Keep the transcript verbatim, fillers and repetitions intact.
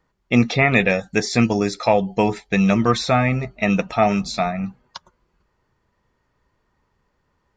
In Canada, the symbol is called both the number sign and the pound sign.